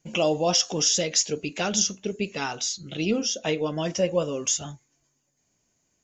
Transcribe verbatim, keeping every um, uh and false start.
Inclou boscos secs tropicals o subtropicals, rius, aiguamolls d'aigua dolça.